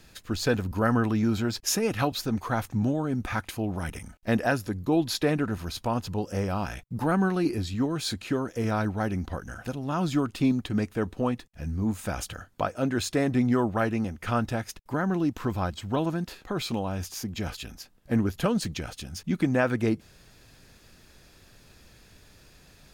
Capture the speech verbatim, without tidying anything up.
percent of Grammarly users say it helps them craft more impactful writing. And as the gold standard of responsible A I, Grammarly is your secure A I writing partner that allows your team to make their point and move faster. By understanding your writing and context, Grammarly provides relevant, personalized suggestions. And with Tone Suggestions, you can navigate